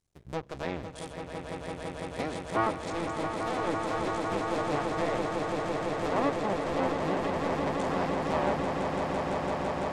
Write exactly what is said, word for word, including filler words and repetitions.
But the man is proxy for